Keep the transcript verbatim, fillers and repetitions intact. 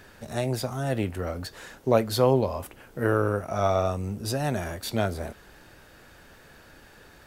Anxiety drugs like Zoloft or um, Xanax, not Xanax.